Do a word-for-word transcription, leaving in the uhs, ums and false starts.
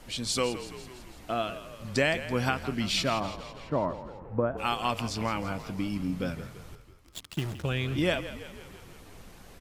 So uh, Dak would have to be sharp, sharp, but our offensive line would have to be even better. Just keep it clean. Yeah.